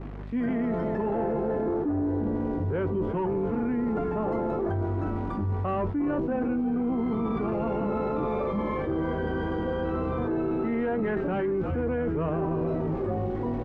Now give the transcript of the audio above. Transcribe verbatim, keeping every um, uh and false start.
De tu sonrisa había ternura y en esa entrega